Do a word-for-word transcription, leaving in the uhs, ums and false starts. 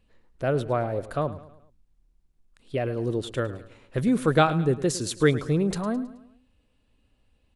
That is why I have come." He added a little sternly, "Have you forgotten that this is spring cleaning time?"